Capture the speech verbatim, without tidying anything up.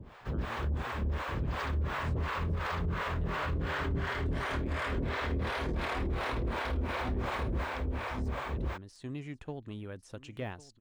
As soon as you told me you had such a guest.